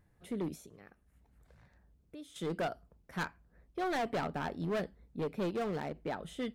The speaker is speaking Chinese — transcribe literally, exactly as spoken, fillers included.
去旅行啊。第十个卡，用来表达疑问，也可以用来表示